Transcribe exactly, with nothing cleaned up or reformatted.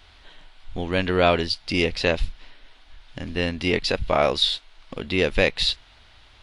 will render out as D X F, and then D X F files or D F X